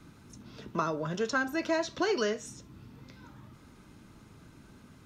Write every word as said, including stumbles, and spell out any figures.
my one hundred Times the Cash playlist